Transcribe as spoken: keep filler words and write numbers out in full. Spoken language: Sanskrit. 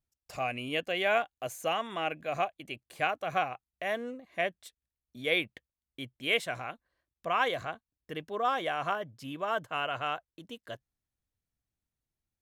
स्थानीयतया अस्साम्मार्गः इति ख्यातः एन् एच् यैय्ट् इत्येषः प्रायः त्रिपुरायाः जीवाधारः इति कथ्यते।